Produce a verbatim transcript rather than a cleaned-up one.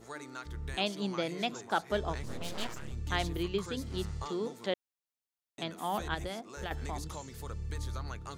and in the next couple of minutes I'm releasing it to and all other platforms.